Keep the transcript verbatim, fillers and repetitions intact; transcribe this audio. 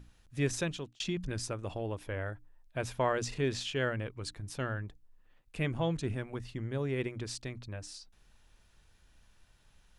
The essential cheapness of the whole affair, as far as his share in it was concerned, came home to him with humiliating distinctness.